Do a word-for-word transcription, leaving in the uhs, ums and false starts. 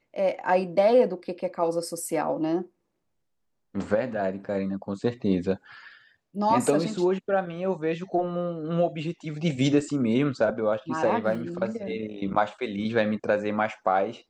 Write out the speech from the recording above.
é, a ideia do que que é causa social, né? Verdade, Karina, com certeza. Nossa, a Então, isso gente, hoje pra mim eu vejo como um um objetivo de vida assim mesmo, sabe? Eu acho que isso aí vai me maravilha. fazer mais feliz, vai me trazer mais paz.